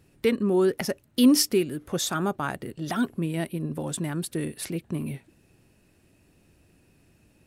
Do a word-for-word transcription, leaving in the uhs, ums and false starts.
den måde altså indstillet på samarbejde langt mere end vores nærmeste slægtninge.